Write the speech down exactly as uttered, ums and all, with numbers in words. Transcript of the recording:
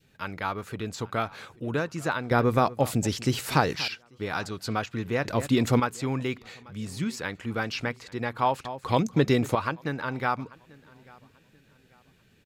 Angabe für den Zucker. Oder diese Angabe war offensichtlich falsch. Wer also zum Beispiel Wert auf die Information legt, wie süß ein Glühwein schmeckt, den er kauft, kommt mit den vorhandenen Angaben